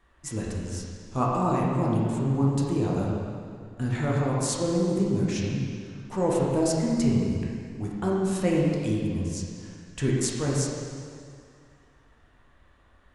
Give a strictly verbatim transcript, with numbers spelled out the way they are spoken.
These letters, her eye running from one to the other, and her heart swelling with emotion, Crawford thus continued, with unfeigned eagerness, to express